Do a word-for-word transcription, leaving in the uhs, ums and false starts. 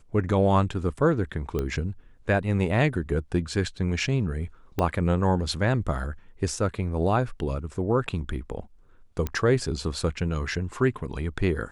would go on to the further conclusion that in the aggregate the existing machinery, like an enormous vampire, is sucking the lifeblood of the working people, though traces of such a notion frequently appear.